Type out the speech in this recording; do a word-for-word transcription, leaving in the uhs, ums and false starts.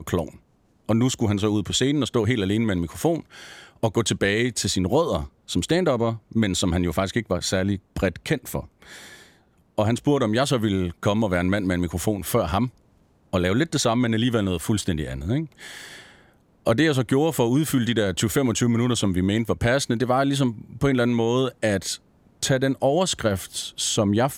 klovn. Og nu skulle han så ud på scenen og stå helt alene med en mikrofon og gå tilbage til sine rødder som stand-upper, men som han jo faktisk ikke var særlig bredt kendt for. Og han spurgte, om jeg så ville komme og være en mand med en mikrofon før ham, og lave lidt det samme, men alligevel noget fuldstændig andet, ikke? Og det, jeg så gjorde for at udfylde de der tyve til femogtyve minutter, som vi mente var passende, det var ligesom på en eller anden måde at tage den overskrift, som jeg